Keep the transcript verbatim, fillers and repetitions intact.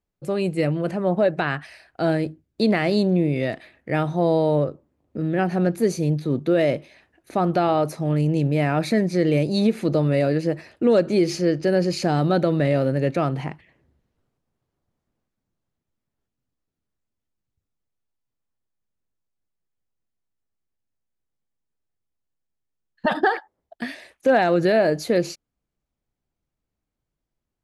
综艺节目，他们会把嗯、呃一男一女，然后嗯让他们自行组队放到丛林里面，然后甚至连衣服都没有，就是落地是真的是什么都没有的那个状态。对，我觉得确实。